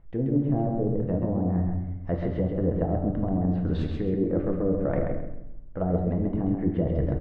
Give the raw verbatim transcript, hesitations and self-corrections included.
During the childhood of Evelina, I suggested a thousand plans for the security of her birthright, but I as many times rejected them.